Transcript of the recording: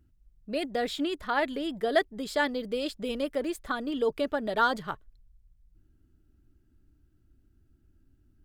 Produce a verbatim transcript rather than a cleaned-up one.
में दर्शनी थाह्‌र लेई गलत दिशा निर्देश देने करी स्थानी लोकें पर नराज हा।